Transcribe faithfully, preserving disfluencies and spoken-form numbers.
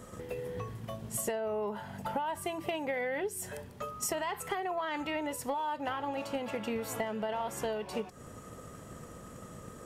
So crossing fingers. So that's kind of why I'm doing this vlog, not only to introduce them, but also to